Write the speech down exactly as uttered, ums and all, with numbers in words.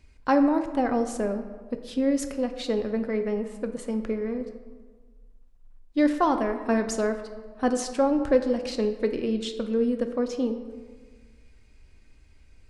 I remarked there also a curious collection of engravings of the same period. Your father, I observed, had a strong predilection for the age of Louis the Fourteenth.